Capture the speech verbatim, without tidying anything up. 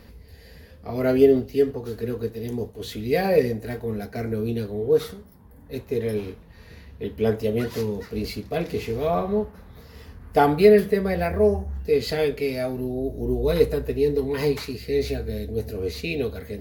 Ahora viene un tiempo que creo que tenemos posibilidades de entrar con la carne ovina con hueso. Este era el, el planteamiento principal que llevábamos. También el tema del arroz. Ustedes saben que a Uruguay están teniendo más exigencia que nuestros vecinos, que Argentina.